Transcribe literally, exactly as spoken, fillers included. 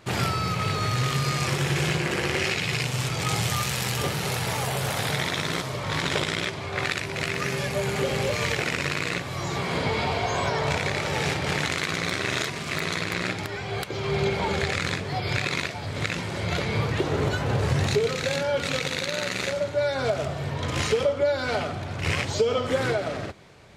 Shut him down. Shut him down. Shut him down.